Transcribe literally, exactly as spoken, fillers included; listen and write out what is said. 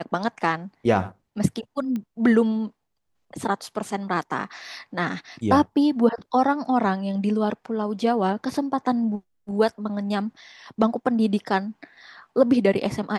banget kan. Ya, Meskipun belum seratus persen merata. Nah, iya. tapi buat orang-orang yang di luar Pulau Jawa, kesempatan bu- buat mengenyam bangku pendidikan lebih dari S M A